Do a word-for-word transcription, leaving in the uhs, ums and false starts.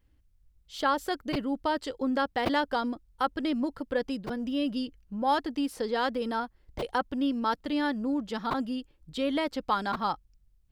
शासक दे रूपा च उं'दा पैह्‌ला कम्म अपने मुक्ख प्रतिद्वंद्वियें गी मौत दी स'जा देना ते अपनी मात्तरेआं नूरजहाँ गी जेलै च पाना हा।